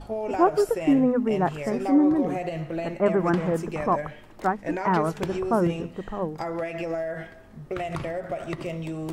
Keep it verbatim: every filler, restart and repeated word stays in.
Whole lot of sin in here. So now we'll go ahead and blend everything together. And I'll just be using a regular blender, but you can use